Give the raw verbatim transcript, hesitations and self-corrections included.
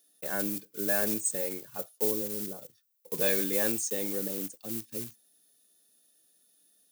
and Liansing have fallen in love, although Liansing remains unfaithful.